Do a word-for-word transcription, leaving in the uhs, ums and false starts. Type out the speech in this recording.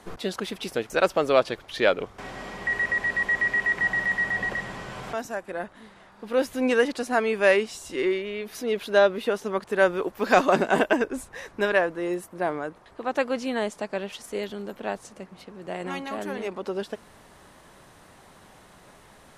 Ciężko się wcisnąć. Zaraz pan zobaczy, jak przyjadą. Masakra. Po prostu nie da się czasami wejść i w sumie przydałaby się osoba, która by upychała nas. Naprawdę jest dramat. Chyba ta godzina jest taka, że wszyscy jeżdżą do pracy, tak mi się wydaje. No i na uczelnię, bo to też tak